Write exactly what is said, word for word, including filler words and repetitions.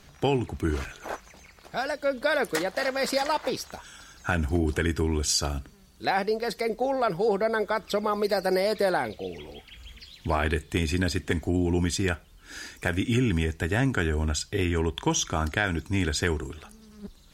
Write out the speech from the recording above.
polkupyörällä. Hölkyn kölky ja terveisiä Lapista. Hän huuteli tullessaan. Lähdin kesken kullan huuhdonnan katsomaan, mitä tänne etelään kuuluu. Vaihdettiin siinä sitten kuulumisia. Kävi ilmi, että Jänkä-Joonas ei ollut koskaan käynyt niillä seuduilla.